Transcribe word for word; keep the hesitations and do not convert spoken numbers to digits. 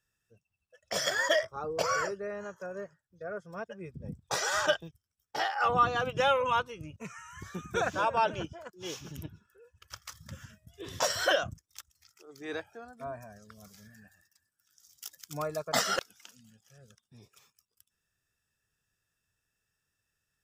ખાવું કરી દે ને તારે ઢેરસ માતી દી નહીં હવે આવી ઢેરસ માતી દી સાબાની લે ये रखते हो ना? हाँ हाँ वो मार देना मोइला करके